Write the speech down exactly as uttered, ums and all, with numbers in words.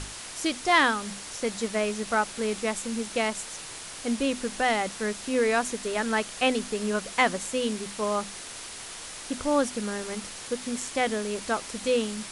"Sit down," said Gervaise abruptly, addressing his guests, "and be prepared for a curiosity unlike anything you have ever seen before." He paused a moment, looking steadily at Doctor Dean.